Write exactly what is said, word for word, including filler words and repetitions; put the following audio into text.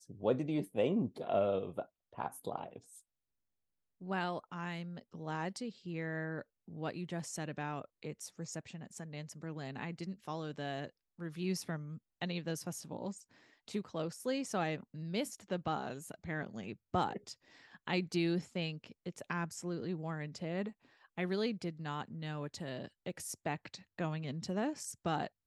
what did you think of Past Lives? Well, I'm glad to hear what you just said about its reception at Sundance and Berlin. I didn't follow the reviews from any of those festivals too closely, so I missed the buzz apparently, but I do think it's absolutely warranted. I really did not know what to expect going into this, but